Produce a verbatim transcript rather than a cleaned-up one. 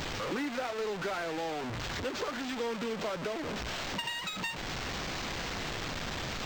Leave that little guy alone. What the fuck is you gonna do if I don't?